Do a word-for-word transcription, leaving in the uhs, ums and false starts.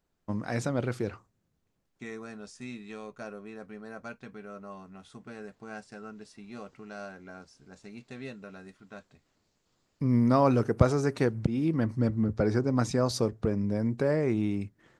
A esa me refiero. Que bueno, sí, yo claro, vi la primera parte, pero no, no supe después hacia dónde siguió. ¿Tú la, la, la seguiste viendo, la disfrutaste? No, lo que pasa es de que vi, me, me, me pareció demasiado sorprendente